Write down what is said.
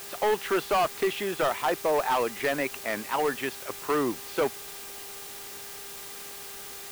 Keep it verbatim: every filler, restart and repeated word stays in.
Ultra soft tissues are hypoallergenic and allergist approved. So